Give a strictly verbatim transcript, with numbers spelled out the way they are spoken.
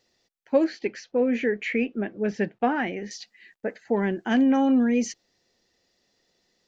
Post-exposure treatment was advised, but for an unknown reason.